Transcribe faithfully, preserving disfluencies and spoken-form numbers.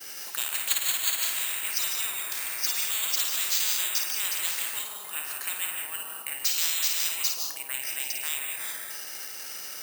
Okay. Yes, on you. So you must also ensure that yes, there are people who have come and gone, and T I T I was formed in nineteen ninety-nine.